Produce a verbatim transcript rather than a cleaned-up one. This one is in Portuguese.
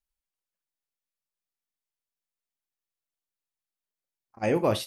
Ah, eu gosto